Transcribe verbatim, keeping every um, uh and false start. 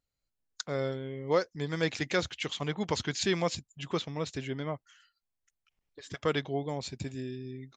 Euh, ouais, mais même avec les casques, tu ressens les coups parce que tu sais, moi, c'est- du coup, à ce moment-là, c'était du M M A. Et c'était pas les gros gants, c'était des